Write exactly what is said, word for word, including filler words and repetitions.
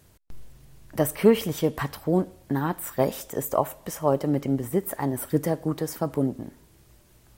Das kirchliche Patronatsrecht ist oft bis heute mit dem Besitz eines Rittergutes verbunden.